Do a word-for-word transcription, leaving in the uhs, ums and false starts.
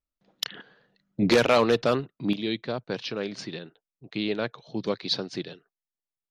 Gerra honetan milioika pertsona hil ziren, gehienak juduak izan ziren.